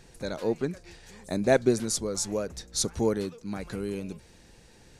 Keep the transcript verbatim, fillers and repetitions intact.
that I opened, and that business was what supported my career in the